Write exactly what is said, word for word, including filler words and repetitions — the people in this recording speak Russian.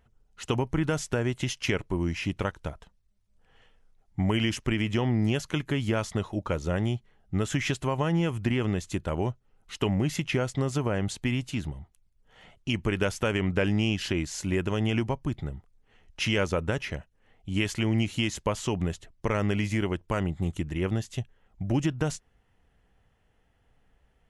чтобы предоставить исчерпывающий трактат. Мы лишь приведем несколько ясных указаний на существование в древности того, что мы сейчас называем спиритизмом, и предоставим дальнейшее исследование любопытным, чья задача, если у них есть способность проанализировать памятники древности, будет достаточно.